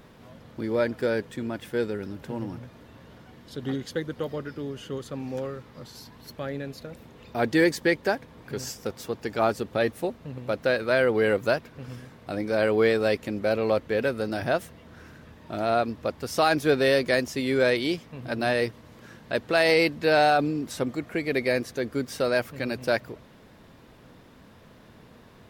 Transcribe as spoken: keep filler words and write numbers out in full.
we won't go too much further in the tournament. So do you expect the top order to show some more uh, spine and stuff? I do expect that, because mm-hmm. that's what the guys are paid for, mm-hmm. but they, they're aware of that. Mm-hmm. I think they're aware they can battle a lot better than they have. Um, but the signs were there against the U A E, mm-hmm. and they they played um, some good cricket against a good South African mm-hmm. attack.